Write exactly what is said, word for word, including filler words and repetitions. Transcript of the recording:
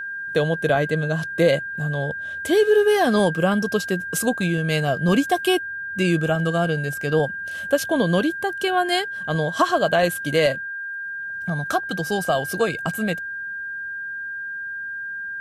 って思ってるアイテムがあって、あの、テーブルウェアのブランドとしてすごく有名なのりたけっていうブランドがあるんですけど、私こののりたけはね、あの、母が大好きで、あの、カップとソーサーをすごい集めて、